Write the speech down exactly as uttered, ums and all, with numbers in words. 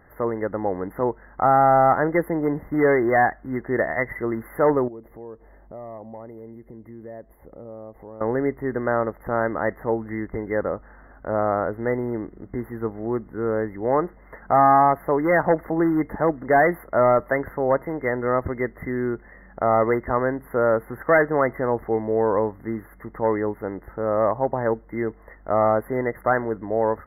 selling at the moment. So uh, I'm guessing in here, yeah, you could actually sell the wood for uh, money, and you can do that uh, for an unlimited amount of time. I told you you can get a, uh, as many pieces of wood uh, as you want. Uh, so yeah, hopefully it helped, guys. Uh, thanks for watching, and do not forget to uh, rate, comment, uh, subscribe to my channel for more of these tutorials, and uh, hope I helped you. Uh, see you next time with more of